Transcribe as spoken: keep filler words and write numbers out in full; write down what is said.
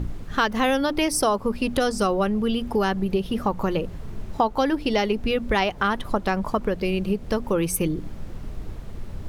সাধাৰণতে স্বঘোষিত যৱন বুলি কোৱা বিদেশীসকলে সকলো শিলালিপিৰ প্ৰায় আঠ শতাংশ প্ৰতিনিধিত্ব কৰিছিল।